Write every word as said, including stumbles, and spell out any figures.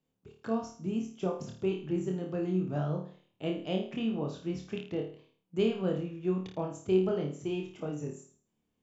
Because these jobs paid reasonably well and entry was restricted, they were reviewed on stable and safe choices.